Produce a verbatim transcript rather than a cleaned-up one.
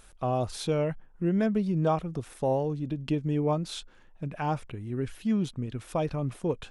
Ah, sir, remember ye not of the fall ye did give me once, and after ye refused me to fight on foot?